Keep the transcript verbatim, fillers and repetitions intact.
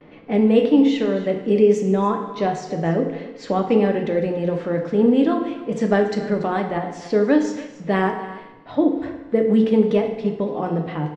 and making sure that it is not just about swapping out a dirty needle for a clean needle. It's about to provide that service, that hope that we can get people on the path.